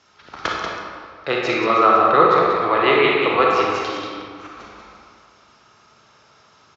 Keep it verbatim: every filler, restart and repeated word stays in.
Эти глаза напротив — Валерий Ободзинский.